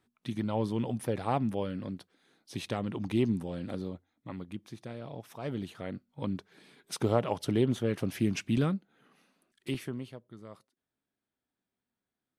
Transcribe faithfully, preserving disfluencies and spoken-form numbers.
die genau so ein Umfeld haben wollen und sich damit umgeben wollen. Also man begibt sich da ja auch freiwillig rein. Und es gehört auch zur Lebenswelt von vielen Spielern. Ich für mich habe gesagt,